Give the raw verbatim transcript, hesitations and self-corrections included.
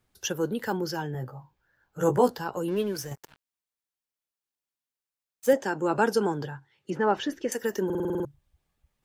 przewodnika muzealnego, robota o imieniu Zeta. Zeta była bardzo mądra i znała wszystkie sekrety muzeum.